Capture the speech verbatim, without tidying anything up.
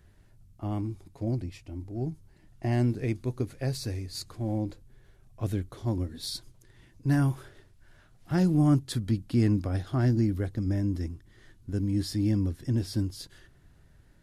um, called Istanbul, and a book of essays called Other Colors. Now, I want to begin by highly recommending the Museum of Innocence.